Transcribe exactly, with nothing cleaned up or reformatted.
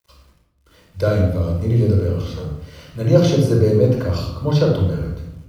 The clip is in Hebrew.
די כבר, תני לי לדבר עכשיו. נניח שזה באמת כך, כמו שאת אומרת.